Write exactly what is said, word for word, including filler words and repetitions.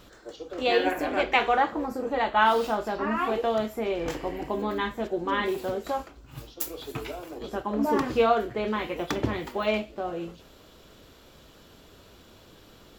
Y ahí surge, ¿te acordás cómo surge la causa? O sea, cómo fue todo ese, cómo, cómo nace Kumar y todo eso. O sea, cómo surgió el tema de que te ofrezcan el puesto y...